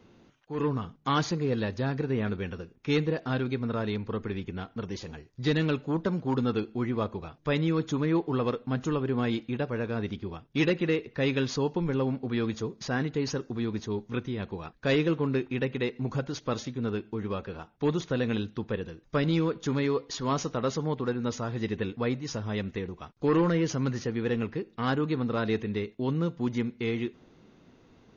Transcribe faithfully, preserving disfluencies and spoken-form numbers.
Corona ആശങ്കയല്ല ജാഗ്രതയാണ് വേണ്ടത്. കേന്ദ്ര ആരോഗ്യ മന്ത്രാലയം പുറപ്പെടുവിക്കുന്ന നിർദ്ദേശങ്ങൾ. ജനങ്ങൾ കൂട്ടം കൂടുന്നത് ഒഴിവാക്കുക. പനിയോ ചുമയോ ഉള്ളവർ മറ്റുള്ളവരുമായി ഇടപഴകാതിരിക്കുക. ഇടയ്ക്കിടെ കൈകൾ സോപ്പും വെള്ളവും ഉപയോഗിച്ചോ സാനിറ്റൈസർ ഉപയോഗിച്ചോ വൃത്തിയാക്കുക. കൈകൾ കൊണ്ട് ഇടയ്ക്കിടെ മുഖത്ത് സ്പർശിക്കുന്നത് ഒഴിവാക്കുക. പൊതുസ്ഥലങ്ങളിൽ തുപ്പരുത്. പനിയോ ചുമയോ ശ്വാസതടസ്സമോ തുടരുന്ന സാഹചര്യത്തിൽ വൈദ്യസഹായം തേടുക. കൊറോണയെ സംബന്ധിച്ച വിവരങ്ങൾക്ക് ആരോഗ്യ മന്ത്രാലയത്തിന്റെ ഒന്ന് പൂജ്യം ഏഴ്